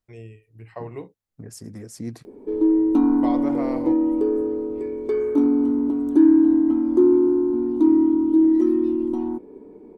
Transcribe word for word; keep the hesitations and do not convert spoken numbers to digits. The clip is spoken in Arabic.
يعني بيحاولوا. يا سيدي يا سيدي. بعدها هو